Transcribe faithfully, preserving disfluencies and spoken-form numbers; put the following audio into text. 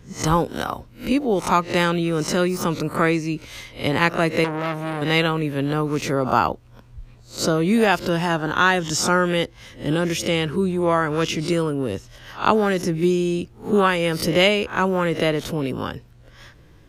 don't know. People will talk down to you and tell you something crazy and act like they love you and they don't even know what you're about. So you have to have an eye of discernment and understand who you are and what you're dealing with. I wanted to be who I am today. I wanted that at twenty-one.